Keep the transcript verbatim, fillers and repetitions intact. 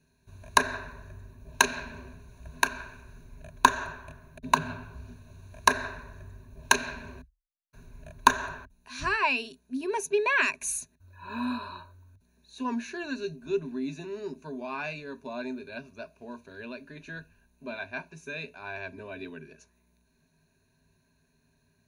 Hi, you must be Max. So I'm sure there's a good reason for why you're plotting the death of that poor fairy-like creature, but I have to say, I have no idea what it is.